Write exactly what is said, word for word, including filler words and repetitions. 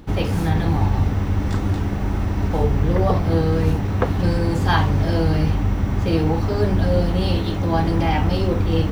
เด็กคนนั้นนะหมอผมร่วงเอ่ยมือสั่นเอ่ยสิวขึ้นเอ่ยนี่อีกตัวหนึ่งแดกไม่หยุดอีก